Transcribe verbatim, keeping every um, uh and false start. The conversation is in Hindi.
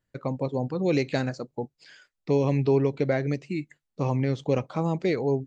कंपास वम्पास वो लेके आना है सबको। तो हम दो लोग के बैग में थी, तो हमने उसको रखा वहां पे। और